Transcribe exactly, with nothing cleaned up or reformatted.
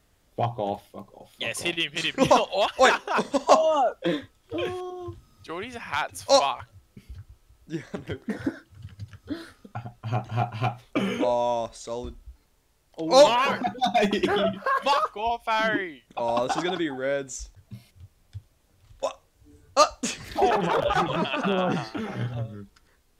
Fuck off, fuck off. Fuck yes, off. hit him, hit him. Oh, oh, wait. Oh. Geordie's hat's oh. fucked. Yeah, no. Oh, solid. Oh, oh. No. Fuck off, Harry. Oh, this is gonna be Reds. What? Oh, oh my god.